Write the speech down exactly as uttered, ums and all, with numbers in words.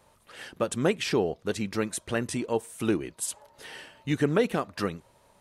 But make sure that he drinks plenty of fluids. You can make up drinks